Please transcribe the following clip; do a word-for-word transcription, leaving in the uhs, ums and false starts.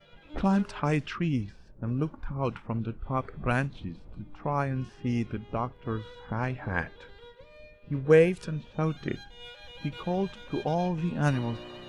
climbed high trees and looked out from the top branches to try and see the doctor's high hat. He waved and shouted. He called to all the animals